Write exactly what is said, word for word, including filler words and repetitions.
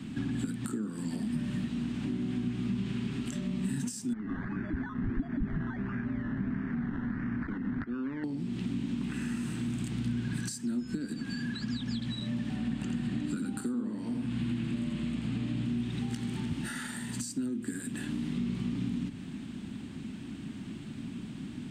The girl. It's not. The girl. It's no good. The girl. It's no good.